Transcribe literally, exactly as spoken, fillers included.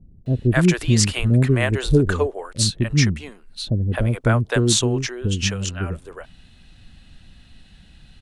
After these came the commanders of the cohorts and tribunes, having about them soldiers chosen out of the rest.